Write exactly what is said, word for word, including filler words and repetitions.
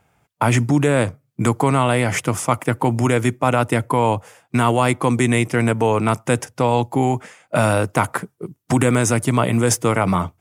až bude dokonalej, až to fakt jako bude vypadat jako na Y Combinator nebo na TED Talku, tak půjdeme za těma investorama.